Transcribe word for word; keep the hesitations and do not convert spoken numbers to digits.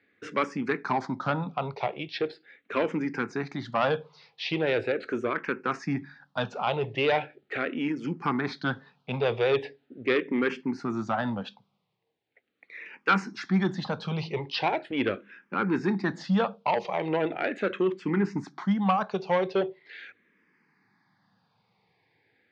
Was Sie wegkaufen können an K I-Chips, kaufen Sie tatsächlich, weil China ja selbst gesagt hat, dass sie als eine der K I-Supermächte in der Welt gelten möchten, bzw. sein möchten. Das spiegelt sich natürlich im Chart wider. Ja, wir sind jetzt hier auf einem neuen Allzeithoch, zumindest Pre-Market heute.